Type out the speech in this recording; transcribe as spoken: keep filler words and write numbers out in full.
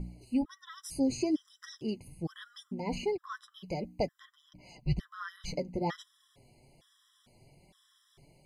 human rights social add forum में national coordinator पद पर विदर्भ आयुष अंतराल